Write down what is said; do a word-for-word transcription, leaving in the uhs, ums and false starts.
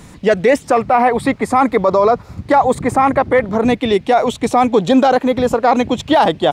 या देश चलता है उसी किसान के बदौलत। क्या उस किसान का पेट भरने के लिए, क्या उस किसान को जिंदा रखने के लिए सरकार ने कुछ किया है क्या?